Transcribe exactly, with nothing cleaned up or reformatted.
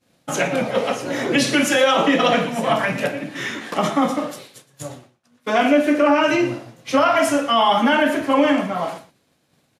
مش كل سيارة هي راكب واحد. فهمنا الفكرة هذه؟ ايش راح يصير؟ اه هنا الفكرة وين هنا راح؟